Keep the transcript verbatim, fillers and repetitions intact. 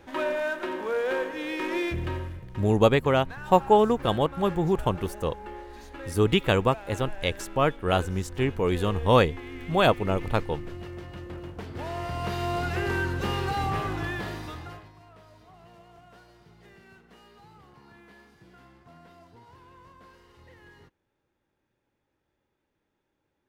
মোৰ বাবে কৰা সকলো কামত মই বহুত সন্তুষ্ট। যদি কাৰোবাক এজন এক্সপাৰ্ট ৰাজমিস্ত্ৰীৰ প্ৰয়োজন হয়, মই আপোনাৰ কথা ক'ম।